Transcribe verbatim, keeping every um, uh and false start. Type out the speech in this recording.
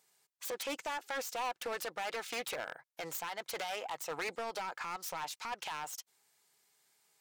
So take that first step towards a brighter future and sign up today at Cerebral.com slash podcast